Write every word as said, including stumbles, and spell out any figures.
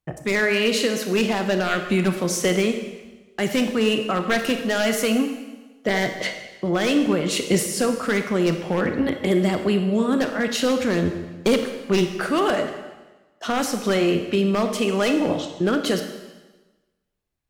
variations we have in our beautiful city. I think we are recognizing that language is so critically important, and that we want our children, if we could, possibly be multilingual, not just